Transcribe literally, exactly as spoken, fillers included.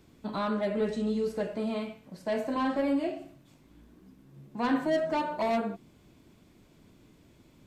आम रेगुलर चीनी यूज करते हैं उसका इस्तेमाल करेंगे। वन फोर्थ कप और